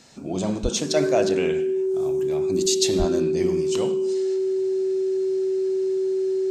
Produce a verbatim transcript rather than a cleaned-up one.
오 장부터 칠 장까지를 우리가 흔히 지칭하는 내용이죠.